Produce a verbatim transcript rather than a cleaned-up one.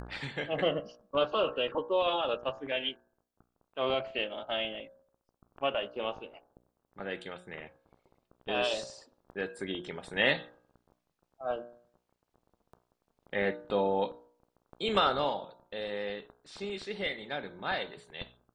まあそうですね。ここはまださすがに小学生の範囲内。まだいけますね。まだいきますね。よし。じゃあ次いきますね。はい。えーっと、今の、えー新紙幣になる前ですね。